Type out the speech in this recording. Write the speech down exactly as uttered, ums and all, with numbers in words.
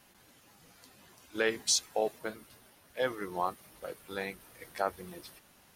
Leibs opened every one by playing a cabinet.